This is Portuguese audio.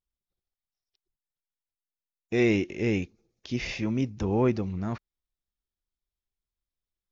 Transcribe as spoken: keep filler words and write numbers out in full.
Ei, ei, que filme doido, não.